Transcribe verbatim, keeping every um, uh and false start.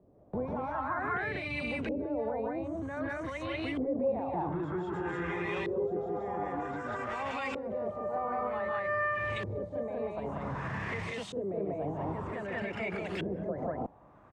We are Hardy. We will rain, no sleep, we will be out. Oh my goodness, oh my, it's amazing. It's just amazing. It's going to take a break.